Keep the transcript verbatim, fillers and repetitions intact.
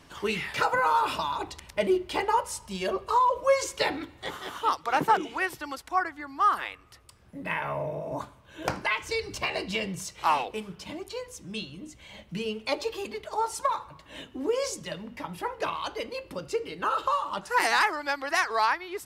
We cover our heart, and he cannot steal our wisdom. Huh, but I thought wisdom was part of your mind. No, that's intelligence. Oh. Intelligence means being educated or smart. Wisdom comes from God, and he puts it in our heart. Hey, I remember that rhyme. You used